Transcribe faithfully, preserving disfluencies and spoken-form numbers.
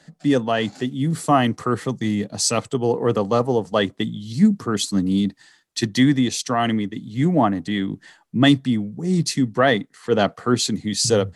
be a light that you find perfectly acceptable, or the level of light that you personally need to do the astronomy that you want to do might be way too bright for that person who set up